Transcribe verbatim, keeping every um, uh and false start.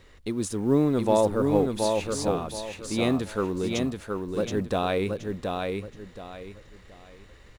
It was the ruin of all her hopes, of all her hopes, the end of her religion. The end of her religion. Let her die. Let her die. Let her die.